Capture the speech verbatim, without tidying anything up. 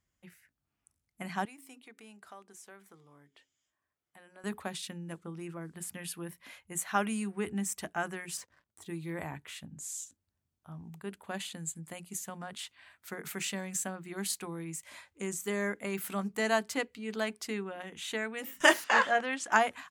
life? And how do you think you're being called to serve the Lord? And another question that we'll leave our listeners with is, how do you witness to others through your actions? Um, good questions, and thank you so much for, for sharing some of your stories. Is there a Frontera tip you'd like to uh, share with, with others? I